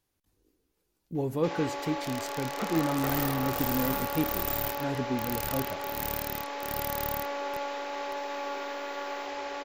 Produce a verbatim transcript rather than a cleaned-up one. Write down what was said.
Wovoka's teachings spread quickly among mainland Native American peoples, notably the Lakota.